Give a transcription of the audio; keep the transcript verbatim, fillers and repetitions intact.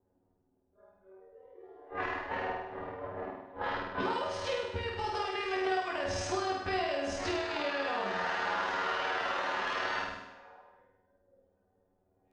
Most you people don't even know what a slip is, do you?